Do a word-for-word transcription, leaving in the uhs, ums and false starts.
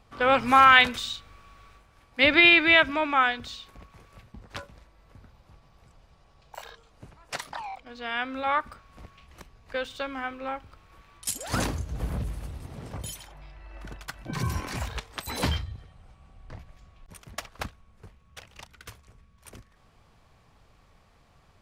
There was mines. Maybe we have more mines. There's a hemlock. Custom hemlock.